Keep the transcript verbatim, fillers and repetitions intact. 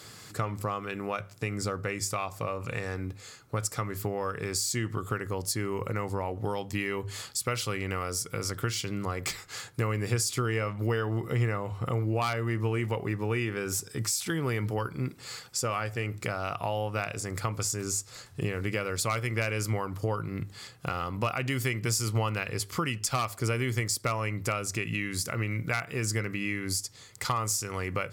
come from and what things are based off of and what's come before is super critical to an overall worldview, especially, you know, as, as a Christian, like knowing the history of where, you know, and why we believe what we believe is extremely important. So I think uh, all of that is encompasses, you know, together. So I think that is more important. Um, but I do think this is one that is pretty tough because I do think spelling does get used. I mean, that is going to be used constantly, but